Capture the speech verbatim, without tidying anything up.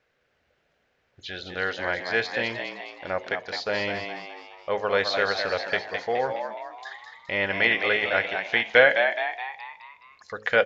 which is, there's my existing, and I'll pick the same overlay surface that I picked before, and immediately I get feedback for cut